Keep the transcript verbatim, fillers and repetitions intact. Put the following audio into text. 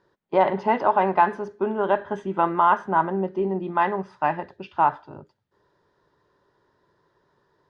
Er enthält auch ein ganzes Bündel repressiver Maßnahmen, mit denen die Meinungsfreiheit bestraft wird.